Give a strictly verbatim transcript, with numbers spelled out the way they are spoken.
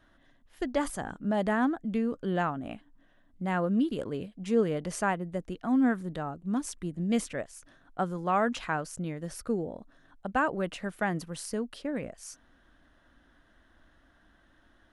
Fidessa, Madame du Launay. Now immediately Julia decided that the owner of the dog must be the mistress of the large house near the school, about which her friends were so curious.